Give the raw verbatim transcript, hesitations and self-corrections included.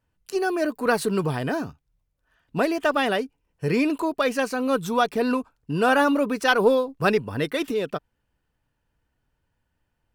किन मेरो कुरा सुन्नुभएन? मैले तपाईँलाई ऋणको पैसासँग जुवा खेल्नु नराम्रो विचार हो भनी भनेकै थिएँ त।